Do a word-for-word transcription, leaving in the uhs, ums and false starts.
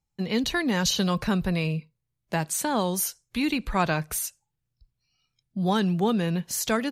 an international company that sells beauty products. One woman started